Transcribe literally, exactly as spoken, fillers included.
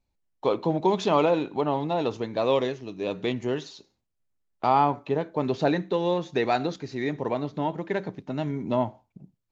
Co- ¿Cómo, cómo que se llamaba? la- Bueno, una de los Vengadores, los de Avengers. Ah, que era cuando salen todos de bandos que se dividen por bandos. No, creo que era Capitán. Am- No.